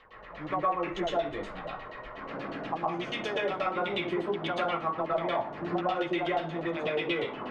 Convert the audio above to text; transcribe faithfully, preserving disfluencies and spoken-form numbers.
유감을 표시하기도 했습니다. 한국 십 대 여당이 계속 입장을 바꾼다며 불만을 제기한 현대차에게